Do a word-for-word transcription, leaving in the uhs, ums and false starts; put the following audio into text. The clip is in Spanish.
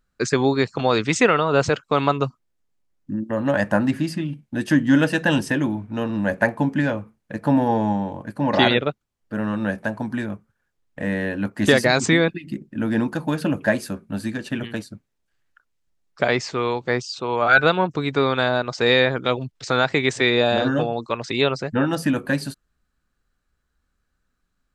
Ese bug es como difícil, ¿o no? De hacer con el mando. No, no, es tan difícil. De hecho, yo lo hacía hasta en el celu. No, no es tan complicado. Es como, es como Qué raro, mierda. pero no, no es tan complicado. Eh, los que Qué sí son acá sí, ven. difíciles, y que- lo que nunca jugué son los Kaizo. No sé si cachai los Mm. Kaizo. Kaizo, Kaizo. A ver, dame un poquito de una, no sé, algún personaje que No, sea no, no. como conocido, no sé. No, no, no, si los Kaizo